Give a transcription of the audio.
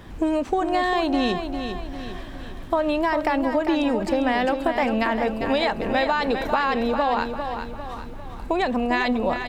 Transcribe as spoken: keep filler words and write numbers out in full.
มึงพูดง่ายดิตอนนี้งานการกูก็ดีอยู่ใช่ไหมแล้วก็แต่งงานไปกูไม่อยากเป็นแม่บ้านอยู่บ้านนี้เปล่าอ่ะกูอยากทำงานอยู่อ่ะ